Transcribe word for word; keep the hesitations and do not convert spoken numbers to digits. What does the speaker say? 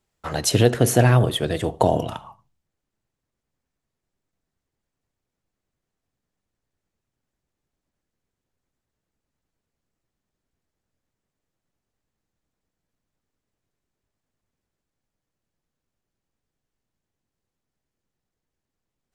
了，其实特斯拉我觉得就够了。